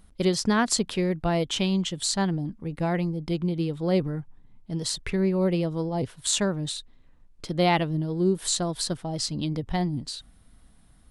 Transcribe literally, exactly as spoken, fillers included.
It is not secured by a change of sentiment regarding the dignity of labor and the superiority of a life of service to that of an aloof, self-sufficing independence.